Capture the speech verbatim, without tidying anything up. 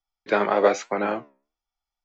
عوض کنم؟